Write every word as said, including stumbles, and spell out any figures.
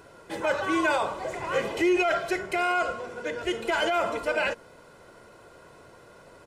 فينا الكيلو السكر بست آلاف وسبعمية